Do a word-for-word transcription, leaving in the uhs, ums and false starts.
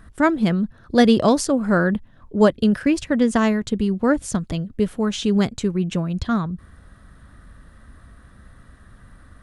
From him, Letty also heard what increased her desire to be worth something before she went to rejoin Tom.